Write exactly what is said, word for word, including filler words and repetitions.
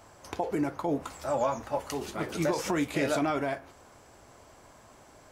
popping a cork. Oh, I haven't popped corks, mate. You've got three kids, yeah, I know that.